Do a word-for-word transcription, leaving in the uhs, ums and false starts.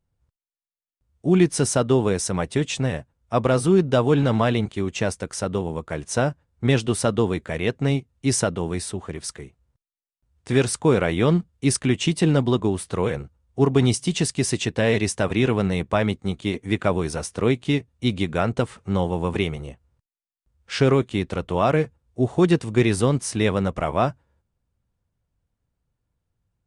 Улица Садовая Самотечная образует довольно маленький участок Садового кольца между Садовой Каретной и Садовой Сухаревской. Тверской район исключительно благоустроен, урбанистически сочетая реставрированные памятники вековой застройки и гигантов нового времени. Широкие тротуары уходят в горизонт слева направо,